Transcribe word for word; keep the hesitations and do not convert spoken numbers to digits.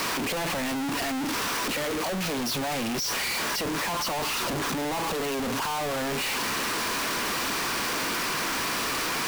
clever and, and very obvious ways to cut off the monopoly, the power